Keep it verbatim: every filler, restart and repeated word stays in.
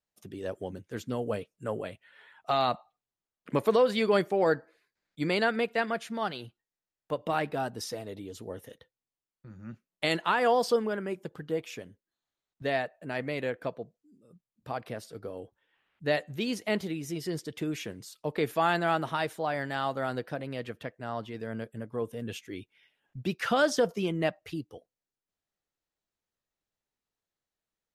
to be that woman. There's no way, no way. Uh, but for those of you going forward, you may not make that much money, but by God, the sanity is worth it. Mm-hmm. And I also am going to make the prediction that, and I made it a couple podcasts ago, that these entities, these institutions, okay, fine, they're on the high flyer now, they're on the cutting edge of technology, they're in a, in a growth industry. Because of the inept people,